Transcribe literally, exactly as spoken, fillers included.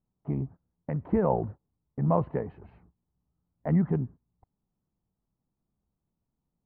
and killed in most cases. And you can